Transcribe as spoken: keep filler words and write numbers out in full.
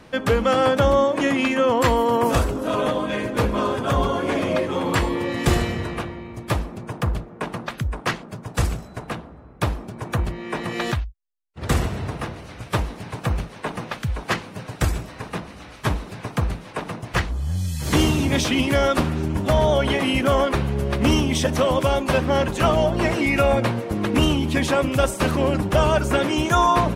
به معنای ایران، ترانه به معنای ایران. می نشینم پای ایران، می شتابم به هر جای ایران، می کشم دست خود بر زمین و